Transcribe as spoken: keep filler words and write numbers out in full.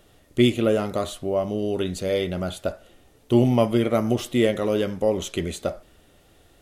pihlajan kasvua muurin seinämästä, tumman virran mustien kalojen polskimista.